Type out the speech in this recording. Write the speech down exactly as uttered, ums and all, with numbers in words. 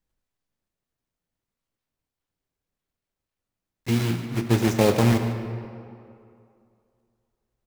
Sí, y pues estaba también.